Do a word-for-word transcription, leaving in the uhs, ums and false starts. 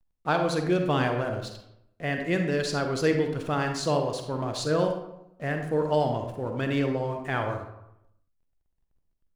I was a good violinist, and in this I was able to find solace for myself and for Alma for many a long hour.